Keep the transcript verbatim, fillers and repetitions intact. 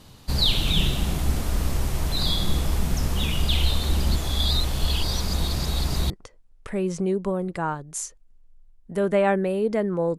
Praise newborn gods. Though they are made and molded